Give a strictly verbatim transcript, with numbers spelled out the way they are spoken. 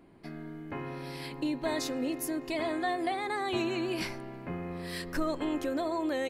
居場所見つけられない根拠のない